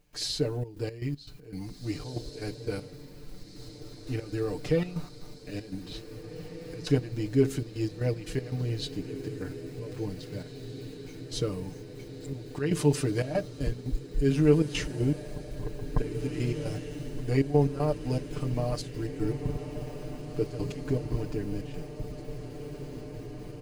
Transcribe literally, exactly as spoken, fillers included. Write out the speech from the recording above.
several days, and we hope that uh, you know they're okay, and it's going to be good for the Israeli families to get their loved ones back. So I'm grateful for that, and Israel is shrewd. They they, uh, they will not let Hamas regroup, but they'll keep going with their mission.